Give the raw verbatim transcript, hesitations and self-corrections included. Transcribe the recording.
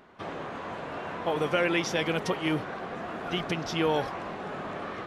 Or at the very least, they're going to put you deep into your